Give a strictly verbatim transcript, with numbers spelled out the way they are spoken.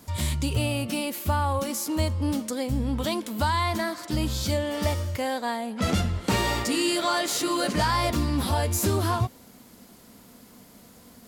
Die E G V ist mittendrin, bringt weihnachtliche Leckereien. Die Rollschuhe bleiben heut zu Hause.